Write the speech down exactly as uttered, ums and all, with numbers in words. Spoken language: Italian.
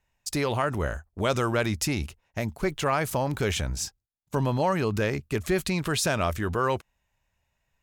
STIHL hardware, weather-ready teak, and quick-dry foam cushions. For Memorial Day, get fifteen percent off your Burrow